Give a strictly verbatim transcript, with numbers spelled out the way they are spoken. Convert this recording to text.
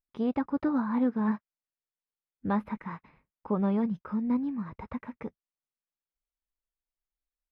聞いたことはあるが、まさかこの世にこんなにも暖かく。